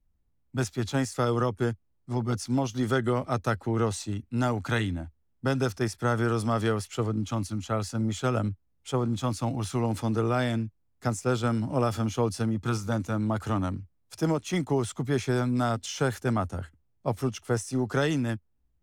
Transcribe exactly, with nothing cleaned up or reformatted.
bezpieczeństwa Europy wobec możliwego ataku Rosji na Ukrainę. Będę w tej sprawie rozmawiał z przewodniczącym Charlesem Michelem, przewodniczącą Ursulą von der Leyen, kanclerzem Olafem Scholzem i prezydentem Macronem. W tym odcinku skupię się na trzech tematach. Oprócz kwestii Ukrainy,